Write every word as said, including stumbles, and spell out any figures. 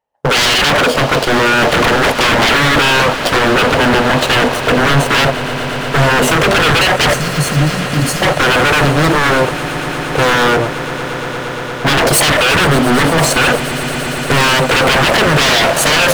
una persona que ya gusta la madura, que ya tiene mucha experiencia. Eh, siento que la verdad es para haber vivido, eh, bueno, quizá peor de vivir, no sé, eh, pero también, ¿sabes?